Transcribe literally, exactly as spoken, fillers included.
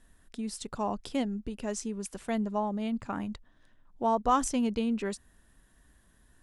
used to call Kim because he was the friend of all mankind, while bossing a dangerous